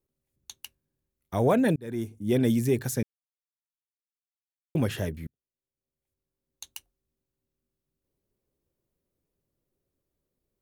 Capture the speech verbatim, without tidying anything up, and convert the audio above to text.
A wannan dare yanayi zai kasance goma sha biyu.